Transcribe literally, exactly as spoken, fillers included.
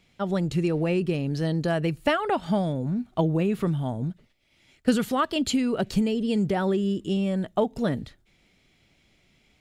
traveling to the away games, and uh, they found a home away from home because they're flocking to a Canadian deli in Oakland.